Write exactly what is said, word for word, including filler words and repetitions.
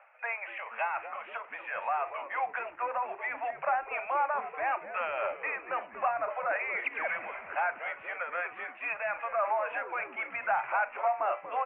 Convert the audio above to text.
Tem churrasco, chopp gelado e o cantor ao vivo pra animar a festa. E não para por aí, teremos rádio itinerante direto da loja com a equipe da Rádio Amazônia.